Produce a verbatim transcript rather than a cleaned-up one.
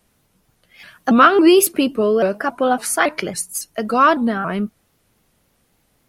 Among these people were a couple of cyclists, a gardener named